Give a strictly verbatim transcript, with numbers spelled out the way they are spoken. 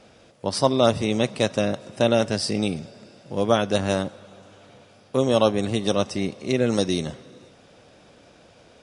وصلى في مكة ثلاث سنين، وبعدها أمر بالهجرة إلى المدينة.